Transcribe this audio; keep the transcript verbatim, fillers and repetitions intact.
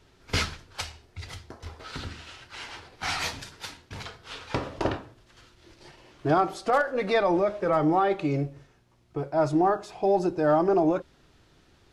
Now I'm starting to get a look that I'm liking, but as Mark holds it there, I'm going to look.